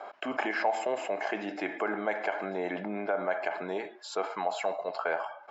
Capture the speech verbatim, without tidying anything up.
Toutes les chansons sont créditées Paul McCartney et Linda McCartney, sauf mention contraire.